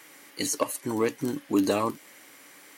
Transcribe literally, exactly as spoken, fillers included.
is often written without